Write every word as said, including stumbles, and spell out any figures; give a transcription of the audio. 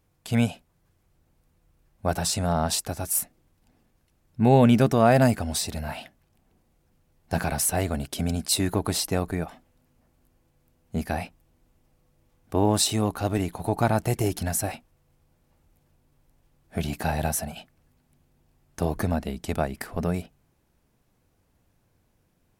君、私は明日経つ。もう二度と会えないかもしれない。だから最後に君に忠告しておくよ。いいかい？帽子をかぶりここから出て行きなさい。振り返らずに、遠くまで行けば行くほどいい。